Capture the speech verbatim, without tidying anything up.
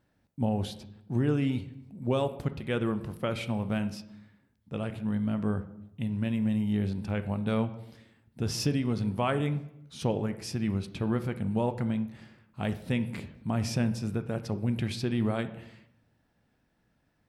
most really well put together and professional events that I can remember in many, many years in Taekwondo. The city was inviting. Salt Lake City was terrific and welcoming. I think my sense is that that's a winter city, right?